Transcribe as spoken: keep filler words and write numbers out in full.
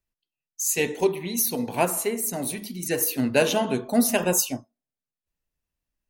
Ces produits sont brassés sans utilisation d'agents de conservation.